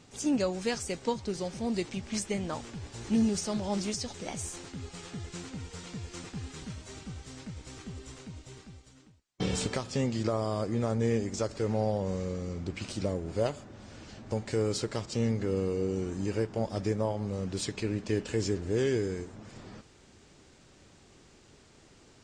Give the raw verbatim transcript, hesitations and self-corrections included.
Ting a ouvert ses portes aux enfants depuis plus d'un an. Nous nous sommes rendus sur place. Ce karting, il a une année exactement euh, depuis qu'il a ouvert. Donc euh, ce karting, euh, il répond à des normes de sécurité très élevées.